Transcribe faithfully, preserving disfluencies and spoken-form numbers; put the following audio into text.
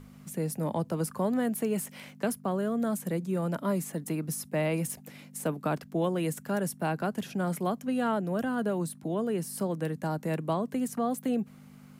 no Otavas konvencijas, kas palielinās reģiona aizsardzības spējas. Savukārt Polijas karaspēka atrašanās Latvijā norāda uz Polijas solidaritāti ar Baltijas valstīm